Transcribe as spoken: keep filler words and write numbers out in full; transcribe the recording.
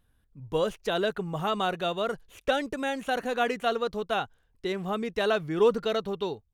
बसचालक महामार्गावर स्टंटमॅनसारखा गाडी चालवत होता तेव्हा मी त्याला विरोध करत होतो.